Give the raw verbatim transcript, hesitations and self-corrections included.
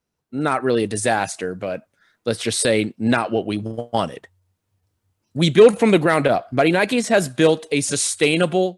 not really a disaster, but let's just say not what we wanted. We build from the ground up. Marinakis has built a sustainable